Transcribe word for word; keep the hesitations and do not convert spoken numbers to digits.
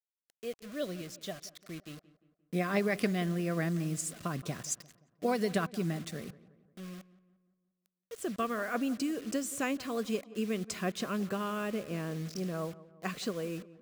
It really is just creepy. Yeah, I recommend Leah Remini's podcast or the documentary. It's a bummer. I mean, do does Scientology even touch on God and, you know, actually